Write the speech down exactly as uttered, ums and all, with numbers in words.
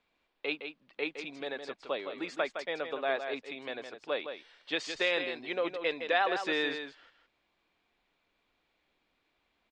eight, eighteen minutes of play, or at least like ten of the last eighteen minutes of play. Just standing. You know, and Dallas is